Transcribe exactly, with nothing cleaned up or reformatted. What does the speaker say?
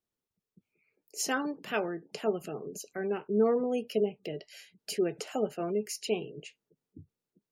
Sound-powered telephones are not normally connected to a telephone exchange.